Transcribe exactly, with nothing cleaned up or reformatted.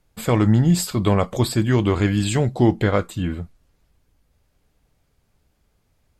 faire le ministre dans la procédure de révision coopérative.